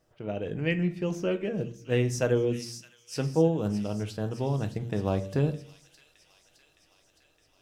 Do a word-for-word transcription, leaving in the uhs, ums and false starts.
about it. It made me feel so good. They said it was simple and understandable, and I think they liked it.